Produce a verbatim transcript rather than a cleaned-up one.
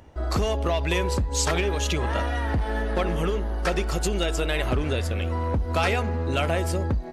ख प्रॉब्लेम्स सगळे गोष्टी होतात, पण म्हणून कधी खचून जायचं नाही आणि हरून जायचं नाही, कायम लढायचं,